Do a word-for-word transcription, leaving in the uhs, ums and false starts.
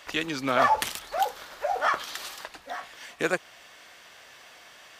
Я не знаю. Я так